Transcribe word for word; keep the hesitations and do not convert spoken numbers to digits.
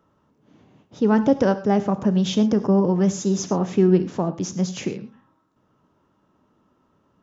he wanted to apply for permission to go overseas for a few week for a business trip